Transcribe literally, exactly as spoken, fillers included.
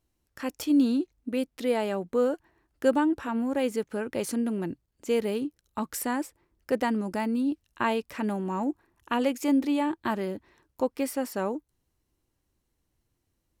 खाथिनि बैतरियाआवबो गोबां फामु रायजोफोर गायसनदोंमोन, जेरै अक्सास, गोदान मुगानि आइ खानौमआव, आलेक्जेन्ड्रिया आरो ककेशासआव।